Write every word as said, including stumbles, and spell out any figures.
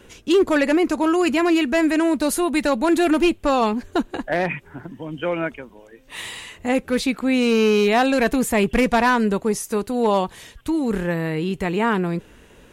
In collegamento con lui, diamogli il benvenuto subito. Buongiorno Pippo. Eh, buongiorno anche a voi. Eccoci qui. Allora, tu stai preparando questo tuo tour italiano.